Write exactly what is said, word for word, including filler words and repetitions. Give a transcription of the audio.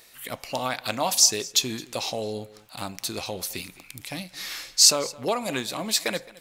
apply an offset to the whole um, to the whole thing. Okay, so what I'm going to do is I'm just going to